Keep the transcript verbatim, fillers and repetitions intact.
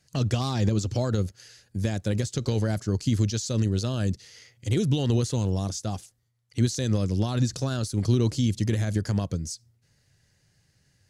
a guy that was a part of that, that I guess took over after O'Keefe, who just suddenly resigned, and he was blowing the whistle on a lot of stuff. He was saying that like, a lot of these clowns, to include O'Keefe, you're going to have your comeuppance.